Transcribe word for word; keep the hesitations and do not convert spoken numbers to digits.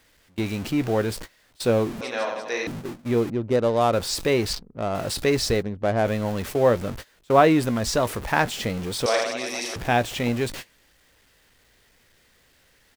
gigging keyboardist. So you know they, you'll you'll get a lot of space uh, space savings by having only four of them. So I use them myself for patch changes. So I can use these for patch changes.